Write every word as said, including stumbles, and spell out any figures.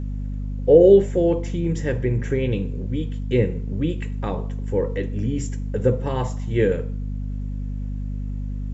All four teams have been training week in, week out for at least the past year.